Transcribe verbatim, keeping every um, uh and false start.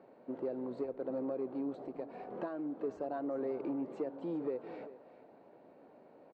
Al Museo per la Memoria di Ustica tante saranno le iniziative